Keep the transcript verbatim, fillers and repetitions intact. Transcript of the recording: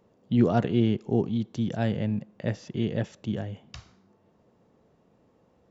U R A O E T I and S A F T I